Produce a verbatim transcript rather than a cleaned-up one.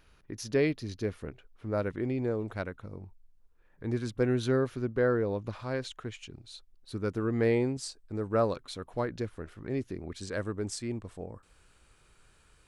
Its date is different from that of any known catacomb, and it has been reserved for the burial of the highest Christians, so that the remains and the relics are quite different from anything which has ever been seen before.